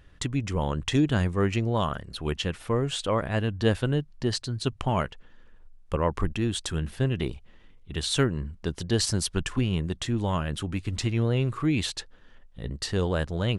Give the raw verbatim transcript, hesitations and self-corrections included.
to be drawn two diverging lines which at first are at a definite distance apart, but are produced to infinity, it is certain that the distance between the two lines will be continually increased until at length